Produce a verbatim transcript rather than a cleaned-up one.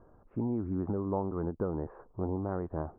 She knew he was no longer an Adonis when he married her.